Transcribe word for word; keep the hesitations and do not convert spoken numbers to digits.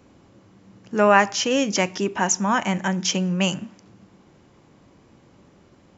Loh Ah Chee Jacki Passmore and Ng Chee Meng